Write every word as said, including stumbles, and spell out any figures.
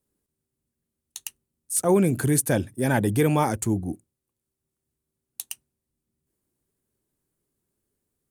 Tsaunin Crystal yana da girma a Togo.